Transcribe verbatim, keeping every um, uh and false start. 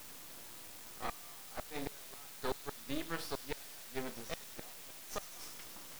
Uh, I think there's a lot to go pretty deeper, so yeah, give it to